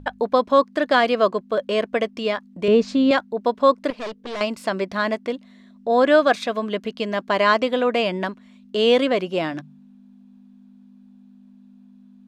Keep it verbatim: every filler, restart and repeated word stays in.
ഉപഭോക്തൃകാര്യ വകുപ്പ് ഏർപ്പെടുത്തിയ ദേശീയ ഉപഭോക്തൃ ഹെൽപ്പ് ലൈൻ സംവിധാനത്തിൽ ഓരോ വർഷവും ലഭിക്കുന്ന പരാതികളുടെ എണ്ണം ഏറിവരികയാണ്.